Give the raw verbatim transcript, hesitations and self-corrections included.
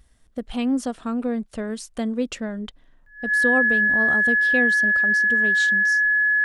The pangs of hunger and thirst then returned, absorbing all other cares and considerations.